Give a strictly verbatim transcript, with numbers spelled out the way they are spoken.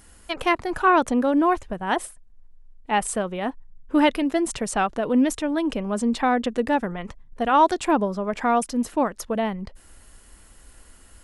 Can't Captain Carleton go north with us?" asked Sylvia, who had convinced herself that when Mister Lincoln was in charge of the government, that all the troubles over Charleston's forts would end.